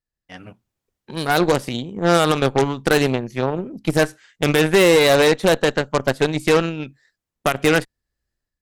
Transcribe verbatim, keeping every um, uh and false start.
Ya no. Mm, Algo así, a lo mejor otra dimensión. Quizás en vez de haber hecho la teletransportación, hicieron, partieron